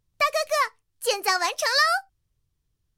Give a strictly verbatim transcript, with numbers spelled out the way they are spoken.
大哥哥，建造完成喽！